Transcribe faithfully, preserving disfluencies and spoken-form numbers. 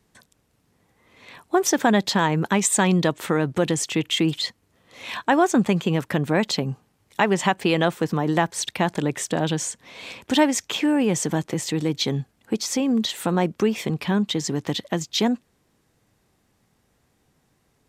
Once upon a time, I signed up for a Buddhist retreat. I wasn't thinking of converting. I was happy enough with my lapsed Catholic status. But I was curious about this religion, which seemed, from my brief encounters with it, as gentle